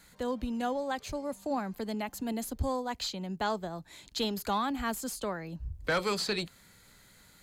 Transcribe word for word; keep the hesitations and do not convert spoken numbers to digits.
There will be no electoral reform for the next municipal election in Belleville. James Gaughan has the story. Belleville City